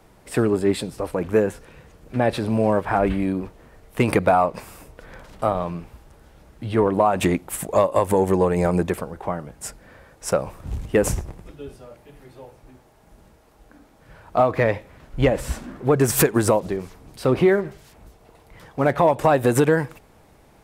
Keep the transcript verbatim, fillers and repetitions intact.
serialization, stuff like this, matches more of how you think about um, your logic f uh, of overloading on the different requirements. So, yes? What does uh, fit result do? Okay, yes. What does fit result do? So here, when I call apply visitor,